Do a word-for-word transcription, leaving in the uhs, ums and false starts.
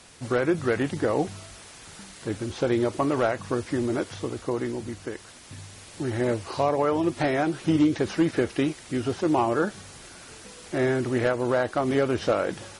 breaded, ready to go. They've been setting up on the rack for a few minutes, so the coating will be fixed. We have hot oil in a pan, heating to three fifty. Use a thermometer. And we have a rack on the other side.